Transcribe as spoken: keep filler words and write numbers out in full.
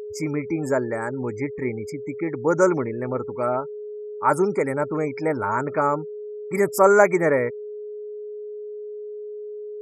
ची मिटींग जाल्ल्यान म्हजी ट्रेनीची तिकेट बदल म्हणिल्लें मरे तुका. आजून केलें ना तुवें इतलें ल्हान काम? कितें चल्लां कितें रे?